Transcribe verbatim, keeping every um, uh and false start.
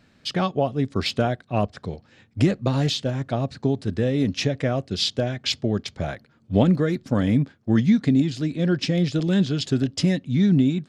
Scott Watley for Stack Optical. Get by Stack Optical today and check out the Stack Sports Pack. One great frame where you can easily interchange the lenses to the tint you need